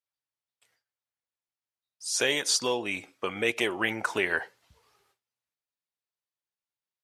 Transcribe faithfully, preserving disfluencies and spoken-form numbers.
Say it slowly, but make it ring clear.